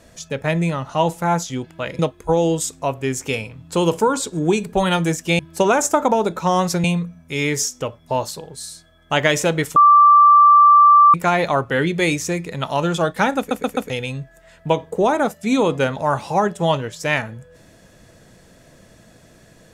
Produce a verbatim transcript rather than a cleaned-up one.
depending on how fast you play. The pros of this game. So the first weak point of this game. So let's talk about the cons of the game is the puzzles. Like I said before, guys are very basic and others are kind of fascinating, but quite a few of them are hard to understand.